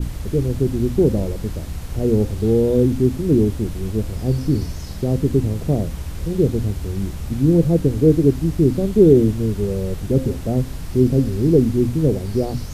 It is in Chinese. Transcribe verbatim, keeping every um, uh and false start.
电动车其实做到了不少，它有很多一些新的优势，比如说很安静，加速非常快，充电非常便宜，以及因为它整个这个机械相对那个比较简单，所以它引入了一些新的玩家。